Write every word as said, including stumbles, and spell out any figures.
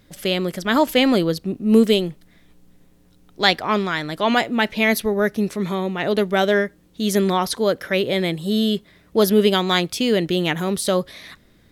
family, because my whole family was moving like online. Like all my, my parents were working from home. My older brother, he's in law school at Creighton, and he was moving online too and being at home. So